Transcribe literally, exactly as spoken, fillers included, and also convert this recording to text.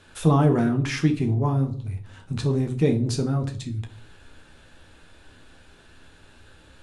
fly round shrieking wildly until they have gained some altitude.